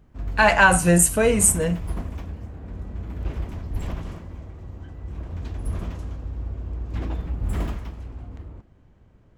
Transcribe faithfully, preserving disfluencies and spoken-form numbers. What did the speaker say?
Ah, às vezes foi isso, né?